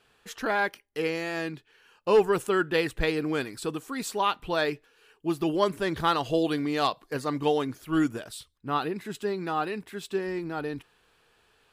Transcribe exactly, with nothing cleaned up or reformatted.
track and over a third day's pay and winning. So the free slot play was the one thing kind of holding me up as I'm going through this. Not interesting, not interesting, not interesting.